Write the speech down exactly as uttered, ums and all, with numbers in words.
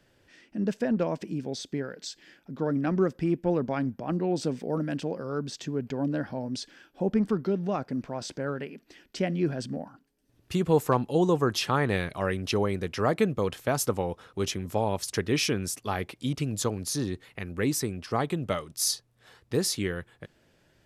and to fend off evil spirits. A growing number of people are buying bundles of ornamental herbs to adorn their homes, hoping for good luck and prosperity. Tian Yu has more. People from all over China are enjoying the Dragon Boat Festival, which involves traditions like eating zongzi and racing dragon boats. This year,